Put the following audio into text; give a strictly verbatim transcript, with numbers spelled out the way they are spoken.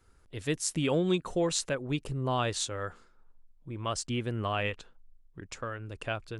If it's the only course that we can lie, sir, we must even lie it, returned the captain.